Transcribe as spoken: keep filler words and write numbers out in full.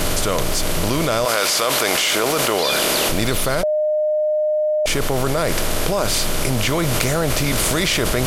Stones. Blue Nile has something she'll adore. Need a fast ship overnight? Plus, enjoy guaranteed free shipping